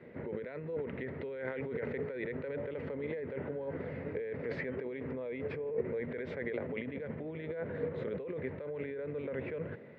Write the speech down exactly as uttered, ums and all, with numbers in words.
cooperando, porque esto es algo que afecta directamente a las familias y tal como eh, el presidente Boric nos ha dicho, nos interesa que las políticas públicas, sobre todo lo que estamos liderando en la región,